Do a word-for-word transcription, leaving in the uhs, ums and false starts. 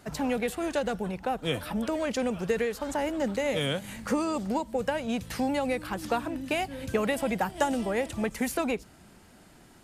가창력의 소유자다 보니까 예. 감동을 주는 무대를 선사했는데 예. 그 무엇보다 이 두 명의 가수가 함께 열애설이 났다는 거에 정말 들썩이